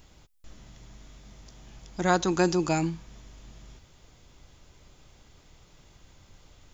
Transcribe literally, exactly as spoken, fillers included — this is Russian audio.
радуга дуга